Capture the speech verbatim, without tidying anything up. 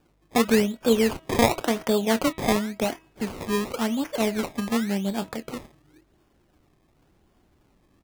Again, it is thought like the water tank that is used almost every single moment of the day.